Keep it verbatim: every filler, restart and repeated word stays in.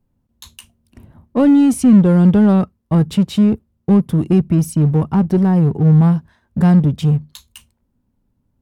Onye isi ndọrọndọrọ ọchịchị otu A P C bụ Abdullahi Umar Ganduje.